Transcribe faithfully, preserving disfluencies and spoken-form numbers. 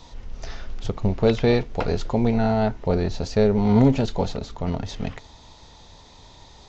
So, como puedes ver, puedes combinar, puedes hacer muchas cosas con Noisemaker.